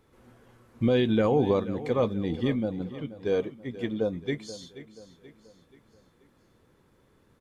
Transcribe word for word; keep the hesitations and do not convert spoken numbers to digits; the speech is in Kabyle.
Ma yella ugar n kraḍ n yigiman n tuddar i yellan deg-s.